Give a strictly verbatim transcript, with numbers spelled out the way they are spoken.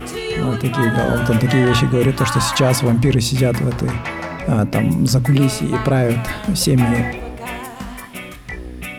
Вот такие, вот он такие вещи говорит, то, что сейчас вампиры сидят в этой, а, там, закулисье и правят всеми